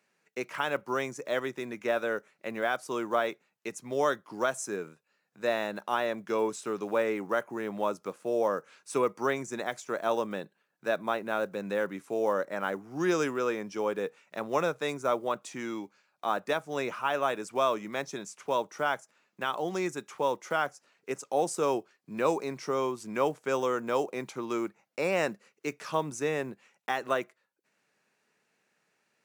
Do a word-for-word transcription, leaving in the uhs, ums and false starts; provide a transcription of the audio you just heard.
it kind of brings everything together. And you're absolutely right. It's more aggressive than I Am Ghost or the way Requiem was before. So it brings an extra element that might not have been there before. And I really, really enjoyed it. And one of the things I want to uh, definitely highlight as well, you mentioned it's twelve tracks. Not only is it twelve tracks, it's also no intros, no filler, no interlude. And it comes in at like